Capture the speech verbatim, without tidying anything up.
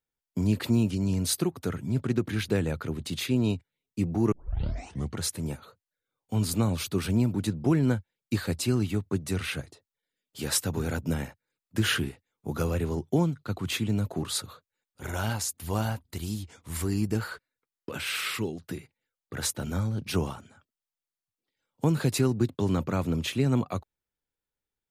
Ни книги, ни инструктор не предупреждали о кровотечении и бурах на простынях. Он знал, что жене будет больно, и хотел ее поддержать. «Я с тобой, родная. Дыши», — уговаривал он, как учили на курсах. «Раз, два, три, выдох». «Пошел ты», — простонала Джоанна. Он хотел быть полноправным членом